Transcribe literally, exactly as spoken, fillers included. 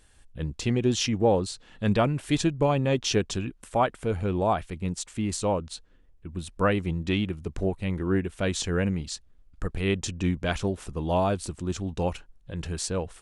And timid as she was, and unfitted by nature to fight for her life against fierce odds, it was brave indeed of the poor kangaroo to face her enemies, prepared to do battle for the lives of little Dot and herself.